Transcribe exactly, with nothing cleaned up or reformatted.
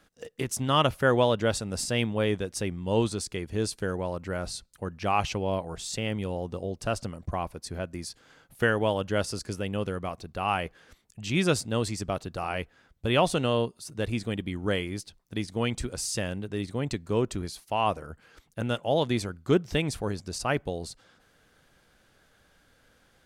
it's not a farewell address in the same way that, say, Moses gave his farewell address, or Joshua or Samuel, the Old Testament prophets who had these farewell addresses because they know they're about to die. Jesus knows he's about to die, but he also knows that he's going to be raised, that he's going to ascend, that he's going to go to his Father, and that all of these are good things for his disciples.